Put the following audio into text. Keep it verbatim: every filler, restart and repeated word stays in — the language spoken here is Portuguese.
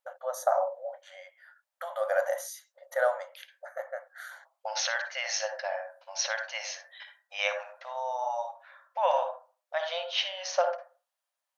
a tua saúde, tudo agradece, literalmente. Com certeza, cara, com certeza. E é muito. Pô, a gente só